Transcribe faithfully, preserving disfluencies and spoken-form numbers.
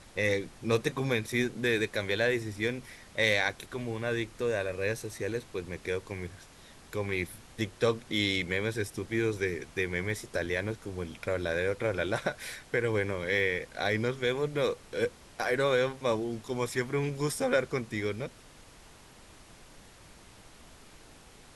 Eh, no te convencí de, de cambiar la decisión. Eh, aquí como un adicto a las redes sociales, pues me quedo con mis, con mi TikTok y memes estúpidos de, de memes italianos como el trabladero, trablala. Pero bueno, eh, ahí nos vemos, no, eh, ahí nos vemos, Mabu. Como siempre, un gusto hablar contigo, ¿no?